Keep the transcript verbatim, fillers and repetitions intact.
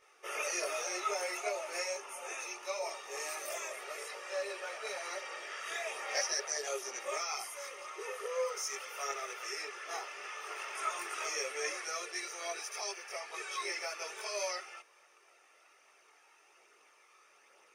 Yeah, man, you already know, man. G guard, man. That is right there, huh? That's that thing that was in the garage. See if you find out if it is or not. Yeah, man, you know, niggas all this talking, talking about you ain't got no car.